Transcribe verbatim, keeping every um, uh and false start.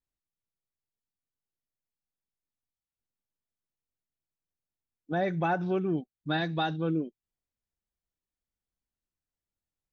मैं एक बात बोलूं मैं एक बात बोलूं